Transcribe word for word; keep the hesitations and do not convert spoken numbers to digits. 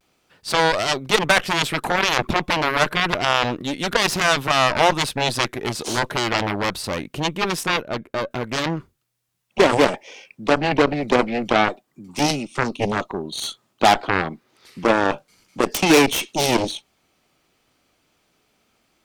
So, uh, getting back to this recording and pumping the record, um, you, you guys have uh, all this music is located on your website. Can you give us that uh, uh, again? Yeah, yeah. w w w dot the funky knuckles dot com. The the T H E is